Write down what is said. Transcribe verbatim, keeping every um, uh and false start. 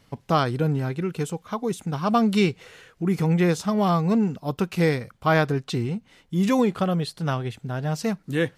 없다 이런 이야기를 계속 하고 있습니다. 하반기 우리 경제 상황은 어떻게 봐야 될지 이종우 이코노미스트 나와 계십니다. 안녕하세요. 예,